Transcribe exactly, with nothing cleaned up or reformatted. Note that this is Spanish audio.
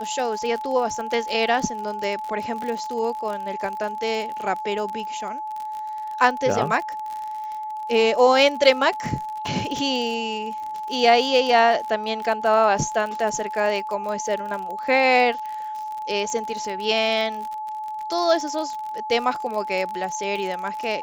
shows. Ella tuvo bastantes eras en donde, por ejemplo, estuvo con el cantante rapero Big Sean antes ¿Ya? de Mac eh, o entre Mac y, y ahí ella también cantaba bastante acerca de cómo es ser una mujer, eh, sentirse bien, todos esos temas como que placer y demás que,